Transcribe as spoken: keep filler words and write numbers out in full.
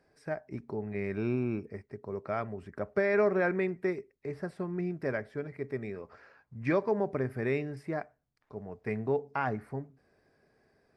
y con él este, colocaba música. Pero realmente esas son mis interacciones que he tenido. Yo como preferencia, como tengo iPhone,